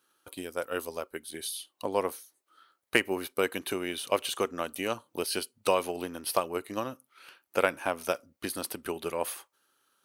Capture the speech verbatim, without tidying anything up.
yeah, that overlap exists. A lot of people we've spoken to is, I've just got an idea, let's just dive all in and start working on it. They don't have that business to build it off.